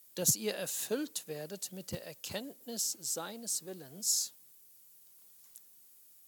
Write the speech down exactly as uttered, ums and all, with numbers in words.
dass ihr erfüllt werdet mit der Erkenntnis seines Willens